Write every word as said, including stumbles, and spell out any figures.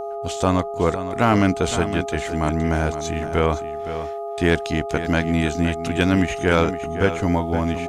Aztán akkor rámentesz egyet, és már mehetsz is be a térképet megnézni. Itt ugye nem is kell becsomagolni